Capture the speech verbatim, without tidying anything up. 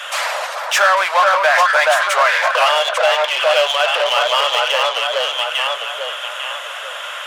Charlie, welcome back. Thanks for joining us. Don, thank you so much, and my mom again.